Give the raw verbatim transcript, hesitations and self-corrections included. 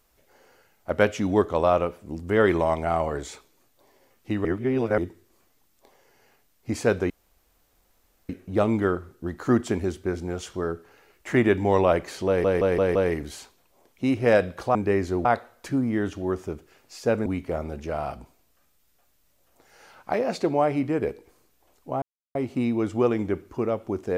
I bet you work a lot of very long hours. He, he said the younger recruits in his business were treated more like slaves. He had days a week, two years worth of seven week on the job. I asked him why he did it, why he was willing to put up with that